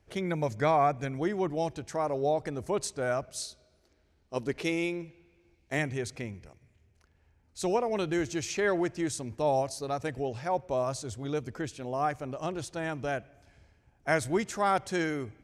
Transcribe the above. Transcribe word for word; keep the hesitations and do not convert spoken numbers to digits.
kingdom of God, then we would want to try to walk in the footsteps of the King and His kingdom. So what I want to do is just share with you some thoughts that I think will help us as we live the Christian life, and to understand that as we try to